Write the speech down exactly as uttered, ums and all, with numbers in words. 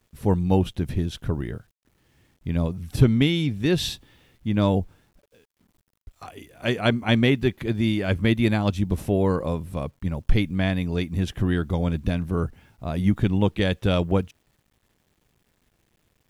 for most of his career. You know, to me, this, you know, I I, I made the the I've made the analogy before of uh, you know Peyton Manning late in his career going to Denver. Uh, you can look at uh, what